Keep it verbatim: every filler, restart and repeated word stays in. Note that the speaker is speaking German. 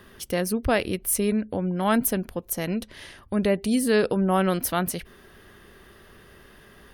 der Super E zehn um neunzehn Prozent und der Diesel um neunundzwanzig Prozent.